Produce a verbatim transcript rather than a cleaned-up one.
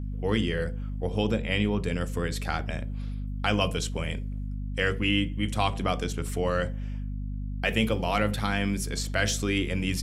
or year will hold an annual dinner for his cabinet. I love this point. Eric, we, we've talked about this before. I think a lot of times, especially in these